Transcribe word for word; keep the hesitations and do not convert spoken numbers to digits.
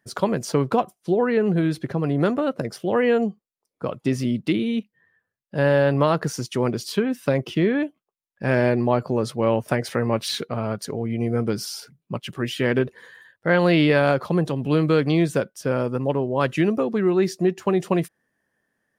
his comments. So we've got Florian, who's become a new member. Thanks, Florian. We've got Dizzy D. And Marcus has joined us too. Thank you. And Michael as well. Thanks very much uh, to all you new members. Much appreciated. Apparently, uh, comment on Bloomberg News that uh, the Model Y Juniper will be released mid twenty twenty-four.